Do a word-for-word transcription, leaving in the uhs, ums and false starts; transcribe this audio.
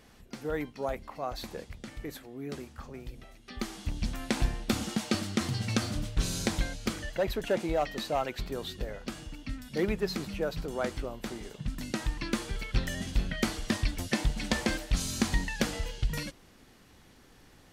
very bright cross stick. It's really clean. Thanks for checking out the Sonic Steel Snare. Maybe this is just the right drum for you.